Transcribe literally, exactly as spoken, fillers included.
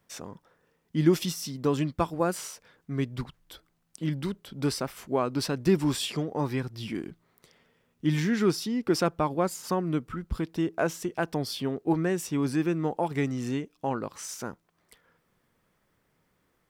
Il officie dans une paroisse, mais doute. Il doute de sa foi, de sa dévotion envers Dieu. Il juge aussi que sa paroisse semble ne plus prêter assez attention aux messes et aux événements organisés en leur sein.